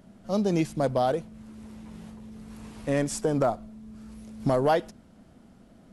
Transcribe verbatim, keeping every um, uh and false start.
underneath my body and stand up. My right